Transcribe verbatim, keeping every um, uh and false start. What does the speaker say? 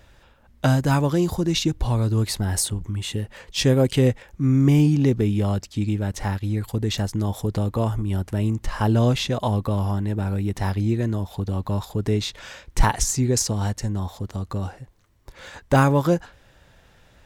در واقع این خودش یه پارادوکس محسوب میشه، چرا که میل به یادگیری و تغییر خودش از ناخودآگاه میاد و این تلاش آگاهانه برای تغییر ناخودآگاه خودش تأثیر ساحت ناخودآگاهه. در واقع